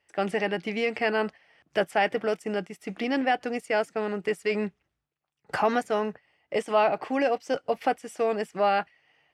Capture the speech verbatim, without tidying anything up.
das Ganze relativieren können. Der zweite Platz in der Disziplinenwertung ist hier ausgegangen und deswegen kann man sagen, es war eine coole Opfersaison, es war